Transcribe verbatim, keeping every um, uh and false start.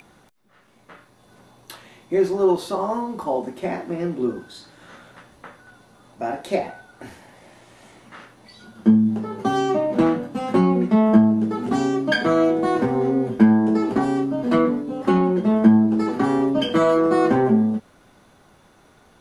Here's a little song called The Catman Blues, about a cat.